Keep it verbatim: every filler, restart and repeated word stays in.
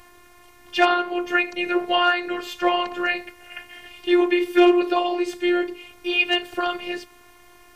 John will drink neither wine nor strong drink. He will be filled with the Holy Spirit even from his